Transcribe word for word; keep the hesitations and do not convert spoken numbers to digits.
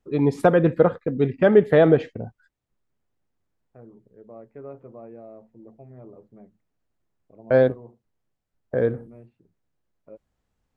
نستبعد الفراخ بالكامل فهي مش فراخ. حلو، يبقى كده تبقى يا في اللحوم يا الأسماك طالما حلو. اختاروا. حلو. ماشي.